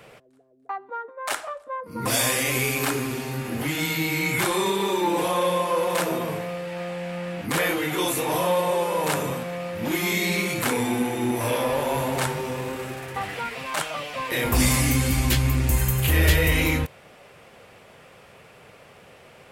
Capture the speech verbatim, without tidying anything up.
May we go on, may we go so hard, we go hard, and we